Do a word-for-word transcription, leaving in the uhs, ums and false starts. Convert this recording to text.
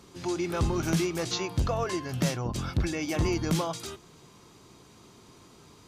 뿌리면 물 흐리며 집 걸리는 대로 플레이할 리듬어